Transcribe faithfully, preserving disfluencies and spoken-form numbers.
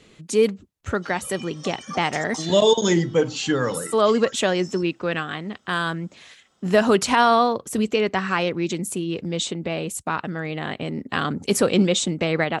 did progressively get better. Slowly but surely. Slowly but surely as the week went on. Um, the hotel, so we stayed at the Hyatt Regency Mission Bay Spa and Marina in, um, so in Mission Bay, right